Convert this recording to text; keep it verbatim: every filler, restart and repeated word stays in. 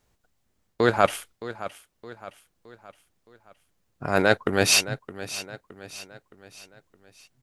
قول حرف قول حرف قول حرف قول حرف قول حرف. هناكل ماشي. هناكل ماشي. هناكل ماشي. هناكل ماشي. هناكل ماشي.